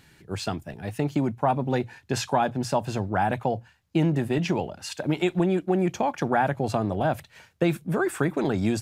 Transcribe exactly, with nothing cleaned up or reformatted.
or something. I think he would probably describe himself as a radical individualist. I mean, it, when you when you talk to radicals on the left, they very frequently use